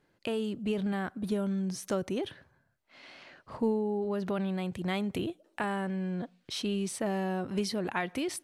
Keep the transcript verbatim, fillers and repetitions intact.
A. Birna Bjornsdottir, who was born in nineteen ninety, and she's a visual artist